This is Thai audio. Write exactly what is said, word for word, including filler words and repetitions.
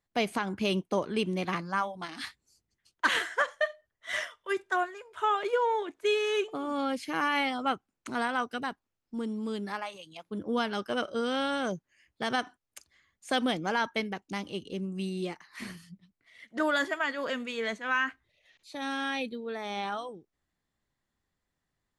ไปฟังเพลงโต๊ะริมในร้านเหล้ามาอุ้ยตอนริมพออยู่จริงเออใช่แล้วแบบแล้วเราก็แบบมึนๆอะไรอย่างเงี้ยคุณอ้วนเราก็แบบเออแล้วแบบเสมือนว่าเราเป็นแบบนางเอกเอ็มวีอ่ะ ดูแล้วใช่ไหมดูเอ็มวีเลยใช่ปะใช่ดูแล้ว